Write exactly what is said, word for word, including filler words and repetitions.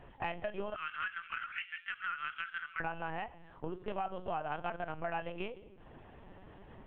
Enter जो डालना है और उसके बाद दोस्तों आधार कार्ड का नंबर डालेंगे।